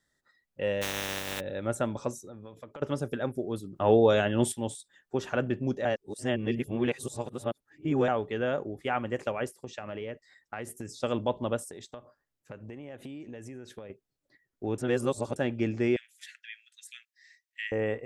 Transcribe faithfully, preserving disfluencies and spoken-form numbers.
آه مثلا بخص فكرت مثلا في الانف واذن اهو، يعني نص نص، فيهوش حالات بتموت قاعد واسنان اللي في مولي حسوس في واع وكده، وفي عمليات لو عايز تخش عمليات، عايز تشتغل بطنه بس قشطه. فالدنيا فيه لذيذه شويه. وبس مثلا الجلديه مفيش حد بيموت اصلا.